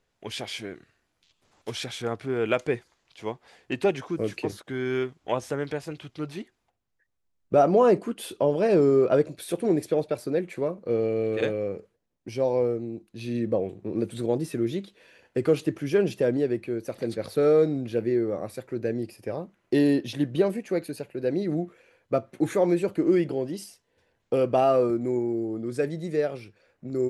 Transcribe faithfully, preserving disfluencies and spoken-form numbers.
On cherche, on cherche un peu la paix, tu vois. Et toi, du coup, tu Ok. penses que on reste la même personne toute notre vie? Bah moi, écoute, en vrai, euh, avec surtout mon expérience personnelle, tu vois, Ok. euh, genre, euh, j'ai, bah, on, on a tous grandi, c'est logique. Et quand j'étais plus jeune, j'étais ami avec euh, certaines personnes, j'avais euh, un cercle d'amis, et cetera. Et je l'ai bien vu, tu vois, avec ce cercle d'amis où, bah, au fur et à mesure que eux, ils grandissent, euh, bah, euh, nos, nos avis divergent,